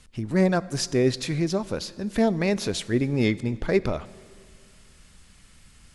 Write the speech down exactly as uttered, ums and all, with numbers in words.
He ran up the stairs to his office and found Mansus reading the evening paper.